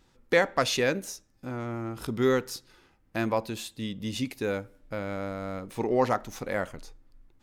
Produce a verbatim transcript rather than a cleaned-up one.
per patiënt uh, gebeurt en wat dus die, die ziekte uh, veroorzaakt of verergert.